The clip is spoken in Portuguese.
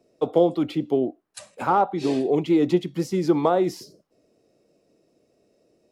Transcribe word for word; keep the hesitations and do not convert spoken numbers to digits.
o ponto, tipo, rápido, onde a gente precisa mais